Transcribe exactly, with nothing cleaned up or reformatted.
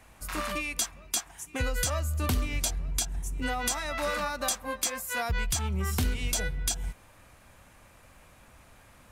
Tu quica, bem gostoso tu quica. Não é bolada porque sabe que me siga.